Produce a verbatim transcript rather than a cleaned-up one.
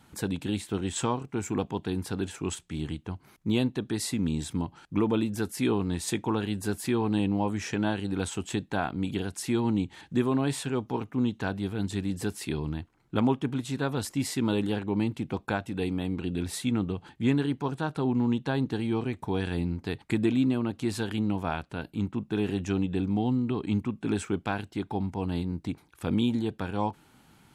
di Cristo risorto e sulla potenza del suo spirito. Niente pessimismo, globalizzazione, secolarizzazione e nuovi scenari della società, migrazioni, devono essere opportunità di evangelizzazione. La molteplicità vastissima degli argomenti toccati dai membri del Sinodo viene riportata a un'unità interiore coerente che delinea una Chiesa rinnovata in tutte le regioni del mondo, in tutte le sue parti e componenti, famiglie, parrocchie,